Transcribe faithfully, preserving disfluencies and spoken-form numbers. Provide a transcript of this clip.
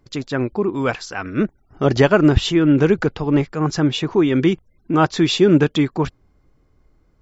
직장 꾸르 우아삼 어자가르 시운드르 그 토그네 깡참 시후 연비 나츠 시운드티 꾸